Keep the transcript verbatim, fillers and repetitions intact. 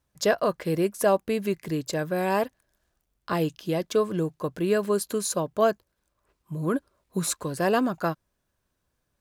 जे अखेरेक जावपी विक्रेच्या वेळार आयकियाच्यो लोकप्रिय वस्तू सोंपत म्हूण हुसको जाला म्हाका.